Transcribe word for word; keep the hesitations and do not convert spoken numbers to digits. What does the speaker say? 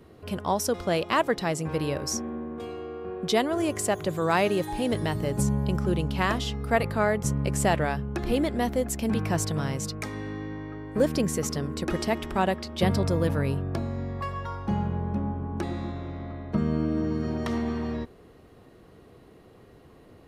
can also play advertising videos. Generally accept a variety of payment methods, including cash, credit cards, et cetera. Payment methods can be customized. Lifting system to protect product gentle delivery.